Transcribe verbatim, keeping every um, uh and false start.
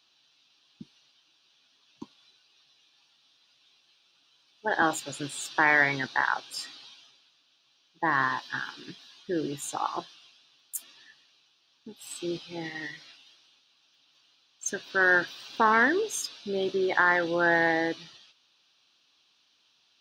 What else was inspiring about that, um, who we saw? Let's see here. So for farms, maybe I would